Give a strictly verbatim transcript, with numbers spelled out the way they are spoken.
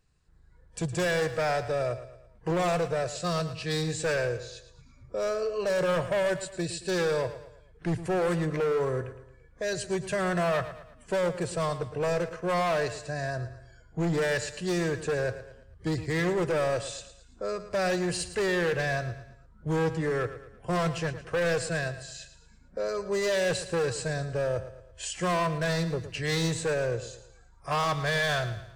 Today, by the blood of thy Son Jesus, uh, let our hearts be still before you, Lord, as we turn our focus on the blood of Christ, and we ask you to be here with us uh, by your Spirit and with your pungent presence. Uh, we ask this in the strong name of Jesus. Amen.